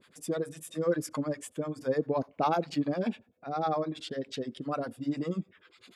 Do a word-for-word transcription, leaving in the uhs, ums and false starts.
Senhoras e senhores, como é que estamos aí? Boa tarde, né? Ah, olha o chat aí, que maravilha, hein?